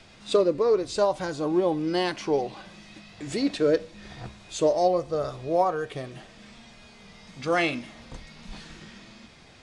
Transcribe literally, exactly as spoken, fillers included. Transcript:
So the boat itself has a real natural V to it, so all of the water can drain.